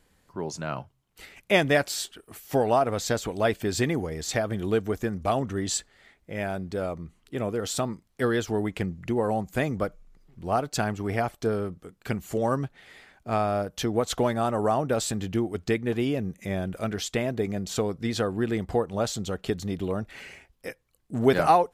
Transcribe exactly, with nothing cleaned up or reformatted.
rules now. And that's, for a lot of us, that's what life is anyway, is having to live within boundaries. And, um, you know, there are some areas where we can do our own thing, but a lot of times we have to conform uh, to what's going on around us and to do it with dignity and, and understanding. And so these are really important lessons our kids need to learn. Without